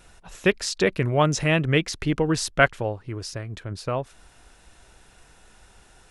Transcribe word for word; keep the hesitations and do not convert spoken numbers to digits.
A thick stick in one's hand makes people respectful, he was saying to himself.